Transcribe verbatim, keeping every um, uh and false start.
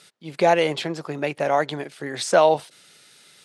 you've gotta intrinsically make that argument for yourself